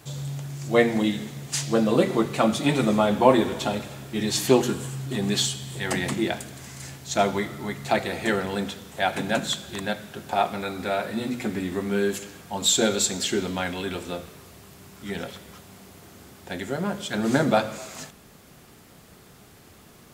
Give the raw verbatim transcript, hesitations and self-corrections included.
When, we, when the liquid comes into the main body of the tank, it is filtered in this area here. So we, we take our hair and lint out in that, in that department, and, uh, and it can be removed on servicing through the main lid of the unit. Thank you very much. And remember,